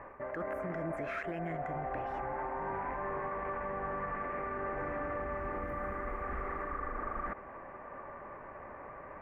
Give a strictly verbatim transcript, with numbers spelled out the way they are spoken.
dutzenden sich schlängelnden Bächen.